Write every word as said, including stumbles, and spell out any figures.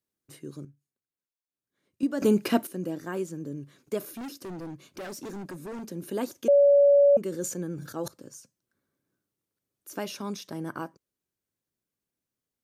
führen. Über den Köpfen der Reisenden, der Flüchtenden, der aus ihren gewohnten, vielleicht gerissenen, raucht es. Zwei Schornsteine atmen.